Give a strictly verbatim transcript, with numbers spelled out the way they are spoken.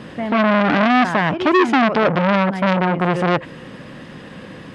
そのアナウンサーケリーさんと電話をつないでお送りする